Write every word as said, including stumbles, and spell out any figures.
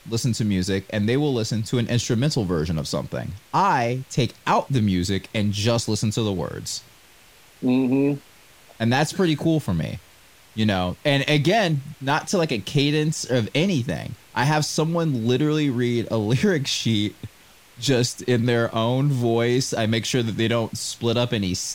listen to music and they will listen to an instrumental version of something. I take out the music and just listen to the words. Mm-hmm. And that's pretty cool for me, you know. And again, not to like a cadence of anything. I have someone literally read a lyric sheet just in their own voice. I make sure that they don't split up any